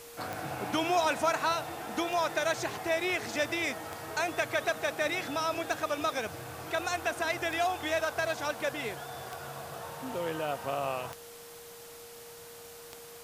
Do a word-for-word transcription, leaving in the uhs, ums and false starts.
دموع الفرحة، دموع ترشح تاريخ جديد. أنت كتبت تاريخ مع منتخب المغرب، كم أنت سعيد اليوم بهذا الترشح الكبير؟ الحمد لله. ف